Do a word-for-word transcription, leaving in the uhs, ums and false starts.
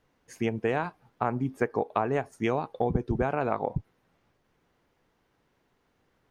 Zientea handitzeko aleazioa hobetu beharra dago.